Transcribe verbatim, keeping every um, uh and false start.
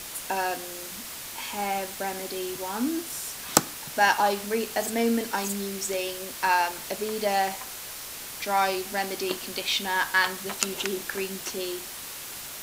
um, hair remedy ones, but I re at the moment I'm using um, Aveda Dry Remedy Conditioner and the Fuji Green Tea